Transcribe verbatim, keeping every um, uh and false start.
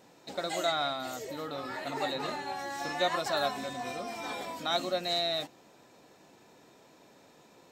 ఇక్కడ కూడా పిల్లోడు కనపడలేదు. దుర్గాప్రసాద్ ఆ పిల్లోని పేరు. నాగూర్ అనే